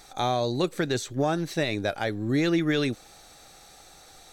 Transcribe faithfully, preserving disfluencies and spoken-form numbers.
I'll look for this one thing that I really, really